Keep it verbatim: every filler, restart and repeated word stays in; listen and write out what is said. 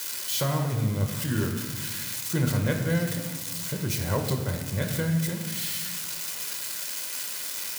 samen in de natuur kunnen gaan netwerken. Dus je helpt ook bij het netwerken.